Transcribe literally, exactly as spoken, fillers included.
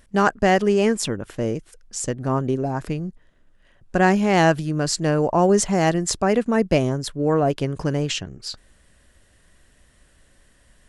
"Not badly answered, i'faith," said Gondy, laughing. "But I have, you must know, always had, in spite of my bands, warlike inclinations."